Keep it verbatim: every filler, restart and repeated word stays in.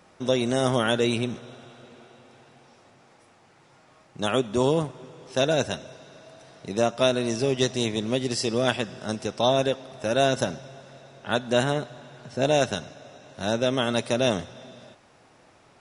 قضيناه عليهم نعده ثلاثا. إذا قال لزوجته في المجلس الواحد أنت طالق ثلاثا عدها ثلاثا، هذا معنى كلامه.